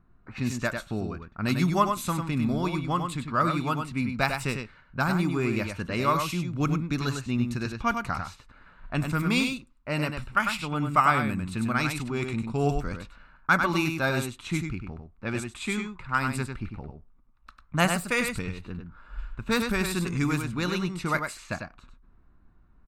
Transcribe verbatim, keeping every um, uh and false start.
action steps forward. I know you want something more, you want to grow, you want to be better than you were yesterday, or else you wouldn't be listening to this podcast. And for me, in a professional environment, and when I used to work in corporate, I believe there is two people. There is two kinds of people. There's the first person. The first person who is willing to accept